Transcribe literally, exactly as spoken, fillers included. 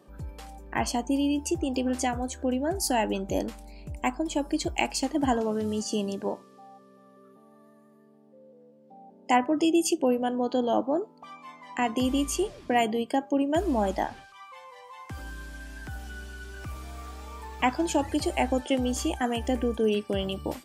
আর সাথে দিয়ে দিচ্ছি তিন টেবিল চামচ পরিমাণ সয়াবিন তেল। এখন সবকিছু একসাথে ভালোভাবে মিশিয়ে নিব। তারপর দিয়ে দিচ্ছি পরিমাণ মতো লবণ আর দিয়ে দিচ্ছি প্রায় দুই কাপ পরিমাণ ময়দা। এখন সবকিছু একত্রে মিশিয়ে আমি একটা ডো তৈরি করে নিব।